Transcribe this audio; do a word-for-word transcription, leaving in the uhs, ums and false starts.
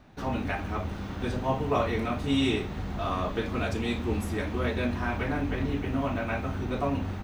เข้าเหมือนกันครับโดยเฉพาะพวกเราเองเนาะที่เป็นคนอาจจะมีกลุ่มเสี่ยงด้วยเดินทางไปนั่นไปนี่ไปโน่นดังนั้นก็คือก็ต้อง